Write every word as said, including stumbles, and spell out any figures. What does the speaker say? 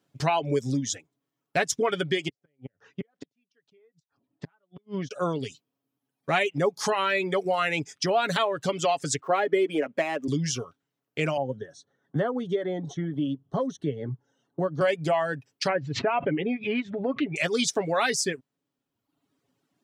problem with losing. That's one of the biggest things here. You have to teach your kids how to lose early, right? No crying, no whining. Juwan Howard comes off as a crybaby and a bad loser in all of this. And then we get into the postgame where Greg Gard tries to stop him, and he, he's looking, at least from where I sit,